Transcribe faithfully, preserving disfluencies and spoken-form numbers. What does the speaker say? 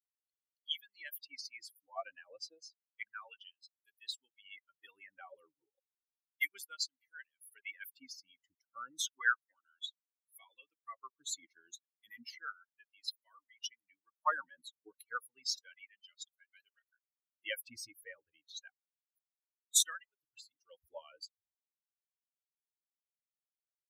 Even the F T C's flawed analysis acknowledges that this will be a billion-dollar rule. It was thus imperative for the F T C to turn square corners, follow the proper procedures, and ensure that these far-reaching new requirements were carefully studied and justified by the record. The F T C failed at each step. Starting with the procedural flaws,